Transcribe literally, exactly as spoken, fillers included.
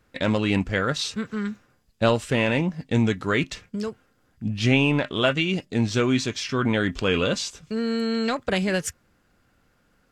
Emily in Paris. Mm-mm. Elle Fanning in The Great. Nope. Jane Levy in Zoe's Extraordinary Playlist. Mm, nope, but I hear that's